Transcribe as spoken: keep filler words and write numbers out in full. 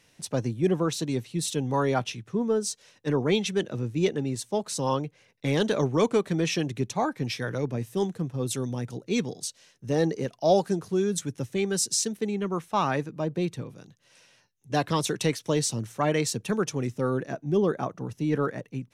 It's by the University of Houston Mariachi Pumas, an arrangement of a Vietnamese folk song, and a Rocco-commissioned guitar concerto by film composer Michael Abels. Then it all concludes with the famous Symphony Number five by Beethoven. That concert takes place on Friday, September twenty-third at Miller Outdoor Theater at eight